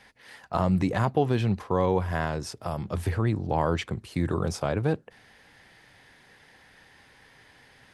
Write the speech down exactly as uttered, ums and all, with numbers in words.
Um, the Apple Vision Pro has um, a very large computer inside of it.